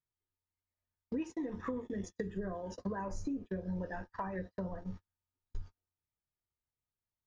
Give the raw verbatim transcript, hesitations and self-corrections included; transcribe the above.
Recent improvements to drills allow seed drilling without prior tilling.